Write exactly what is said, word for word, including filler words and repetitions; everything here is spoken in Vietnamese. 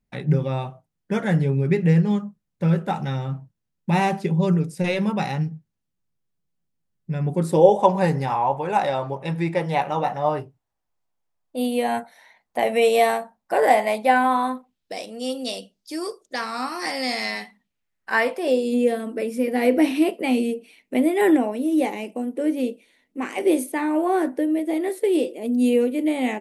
lại được ờ, rất là nhiều người biết đến luôn, tới tận uh, ba triệu hơn lượt xem á bạn, là một con số không hề nhỏ với lại ờ, một em vê ca nhạc đâu bạn ơi. Thì ờ, tại vì ờ, có thể là do bạn nghe nhạc trước đó hay là ấy thì ờ, bạn sẽ thấy bài hát này bạn thấy nó nổi như vậy, còn tôi thì mãi về sau á tôi mới thấy nó xuất hiện ở nhiều cho nên là